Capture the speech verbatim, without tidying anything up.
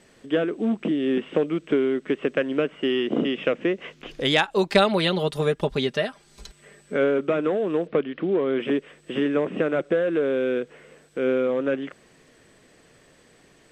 Gal ou qui sans doute que cet animal s'est, s'est échappé. Et il n'y a aucun moyen de retrouver le propriétaire ? euh, Bah non, non, pas du tout. Euh, j'ai, j'ai lancé un appel euh, euh, en indiquant